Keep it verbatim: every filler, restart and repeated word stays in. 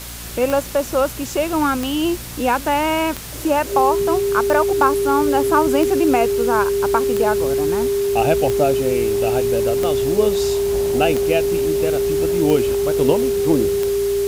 pelas pessoas que chegam a mim e até se reportam a preocupação dessa ausência de médicos a, a partir de agora, né? A reportagem da Rádio Verdade nas Ruas, na enquete interativa de hoje. Qual é teu nome? Júnior.